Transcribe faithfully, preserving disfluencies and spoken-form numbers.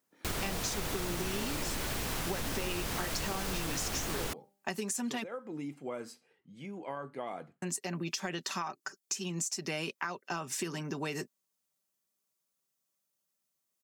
and to believe what they are telling you is true. I think sometimes so their belief was, you are God. And we try to talk teens today out of feeling the way that